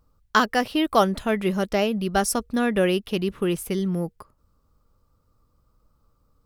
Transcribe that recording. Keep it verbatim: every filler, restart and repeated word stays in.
আকাশীৰ কণ্ঠৰ দৃঢ়তাই দিবাস্বপ্নৰ দৰেই খেদি ফুৰিছিল মোক